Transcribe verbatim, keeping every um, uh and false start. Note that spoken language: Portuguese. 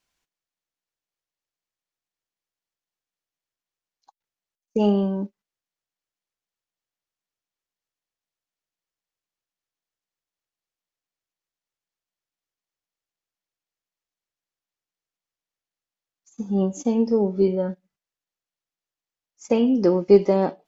Sim, sim, sem dúvida. Sem dúvida.